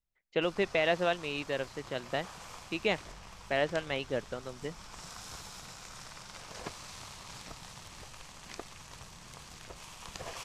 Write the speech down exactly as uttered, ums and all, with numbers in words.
चलो फिर पहला सवाल मेरी तरफ से चलता है, ठीक है। पहला सवाल मैं ही करता हूँ तुमसे।